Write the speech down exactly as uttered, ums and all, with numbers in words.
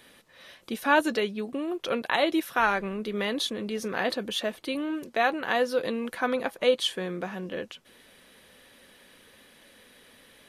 Die Phase der Jugend und all die Fragen, die Menschen in diesem Alter beschäftigen, werden also in Coming-of-Age-Filmen behandelt.